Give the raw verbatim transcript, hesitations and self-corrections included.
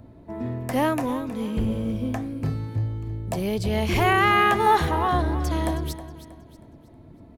Come on in. Did you have a hard time?